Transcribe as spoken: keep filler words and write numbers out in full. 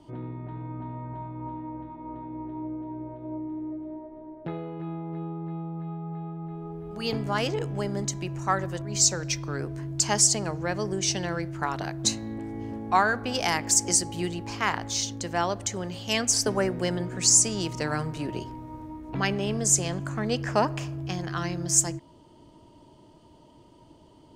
We invited women to be part of a research group testing a revolutionary product. R B X is a beauty patch developed to enhance the way women perceive their own beauty. My name is Ann Carney Cook, and I am a psychologist.